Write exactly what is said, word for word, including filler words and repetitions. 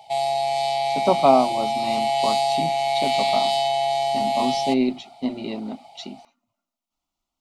Chetopa was named for Chief Chetopa, an Osage Indian chief.